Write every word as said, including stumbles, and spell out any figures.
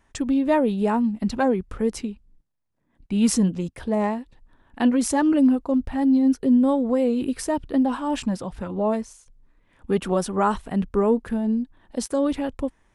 to be very young and very pretty, decently clad, and resembling her companions in no way except in the harshness of her voice, which was rough and broken, as though it had